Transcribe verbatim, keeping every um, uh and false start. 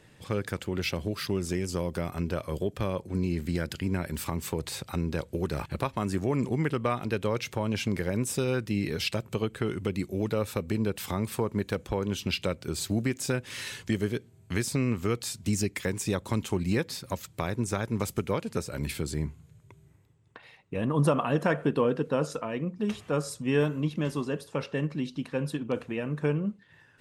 Katholischer Hochschulseelsorger an der Europa-Uni Viadrina in Frankfurt an der Oder. Herr Pachmann, Sie wohnen unmittelbar an der deutsch-polnischen Grenze. Die Stadtbrücke über die Oder verbindet Frankfurt mit der polnischen Stadt Słubice. Wie wir wissen, wird diese Grenze ja kontrolliert auf beiden Seiten. Was bedeutet das eigentlich für Sie? Ja, in unserem Alltag bedeutet das eigentlich, dass wir nicht mehr so selbstverständlich die Grenze überqueren können.